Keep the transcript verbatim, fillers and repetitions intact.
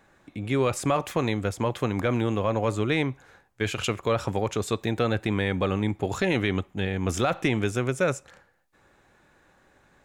הגיעו הסמארטפונים, והסמארטפונים גם נהיו נורא נורא זולים, ויש עכשיו את כל החברות שעושות אינטרנט עם בלונים פורחים, ועם מזלטים וזה וזה, אז